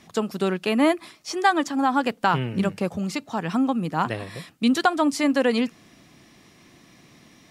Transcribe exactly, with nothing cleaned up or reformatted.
독점 구도를 깨는 신당을 창당하겠다 음. 이렇게 공식화를 한 겁니다. 네. 민주당 정치인들은 일